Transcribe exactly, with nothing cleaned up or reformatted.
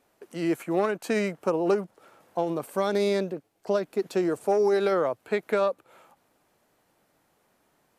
If you wanted to, you could put a loop on the front end to click it to your four-wheeler or a pickup.